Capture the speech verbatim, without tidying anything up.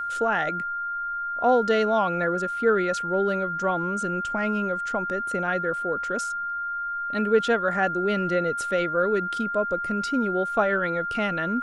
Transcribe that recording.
flag. All day long there was a furious rolling of drums and twanging of trumpets in either fortress, and whichever had the wind in its favor would keep up a continual firing of cannon,